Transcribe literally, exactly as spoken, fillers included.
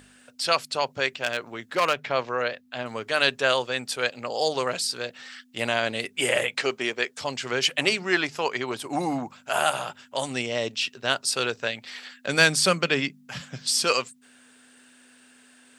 tough topic. Uh, we've got to cover it, and we're going to delve into it and all the rest of it, you know, and it, yeah, it could be a bit controversial. And he really thought he was, ooh, ah, on the edge, that sort of thing. And then somebody sort of